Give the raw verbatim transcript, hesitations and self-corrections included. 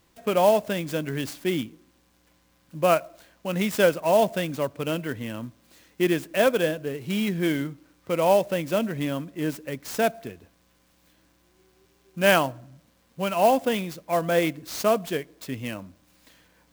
put all things under his feet. But when he says all things are put under him, it is evident that he who put all things under him is accepted. Now, when all things are made subject to him,